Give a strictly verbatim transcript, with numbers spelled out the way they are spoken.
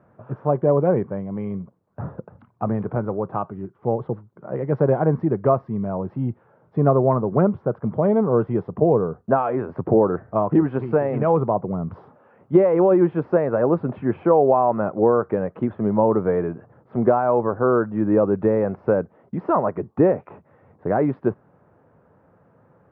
It's like that with anything. I mean, I mean, it depends on what topic you're for. So I guess I didn't, I didn't see the Gus email. Is he, is he another one of the wimps that's complaining, or is he a supporter? No, he's a supporter. Oh, okay. He was just he, saying. He knows about the wimps. Yeah, well, he was just saying, I listened to your show while I'm at work, and it keeps me motivated. Some guy overheard you the other day and said, you sound like a dick. It's like, I used to